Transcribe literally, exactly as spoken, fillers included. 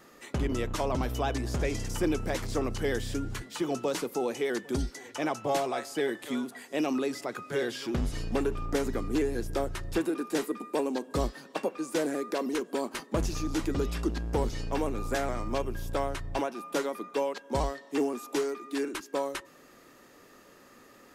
Give me a call, I might fly to your state. Send a package on a parachute. She gon' bust it for a hairdo. And I ball like Syracuse. And I'm laced like a pair of shoes. Run to the bands like I'm here, head start. Change to the tents, I put ball in my car. I pop this Xanax, had got me a bar. My chichi looking like you could divorce. I'm on a Xanax, I'm up in the stars. I might just take off a gold bar. He want a square to get it spark.